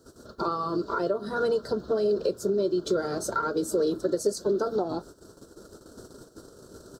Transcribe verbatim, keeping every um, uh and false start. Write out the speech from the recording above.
Um, I don't have any complaint. It's a midi dress, obviously, for this is from the loft.